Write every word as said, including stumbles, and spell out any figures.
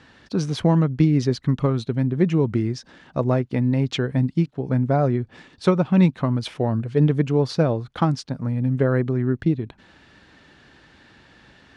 As the swarm of bees is composed of individual bees, alike in nature and equal in value, so the honeycomb is formed of individual cells, constantly and invariably repeated.